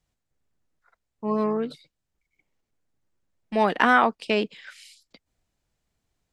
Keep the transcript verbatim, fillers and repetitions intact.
Uy, mol. Ah, ok.